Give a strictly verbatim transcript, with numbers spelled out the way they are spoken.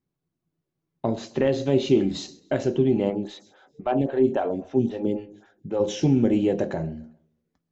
Els tres vaixells estatunidencs van acreditar l'enfonsament del submarí atacant.